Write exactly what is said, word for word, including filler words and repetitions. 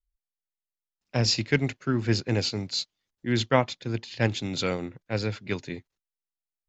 As he couldn't prove his innocence, he was brought to the detention zone as if guilty.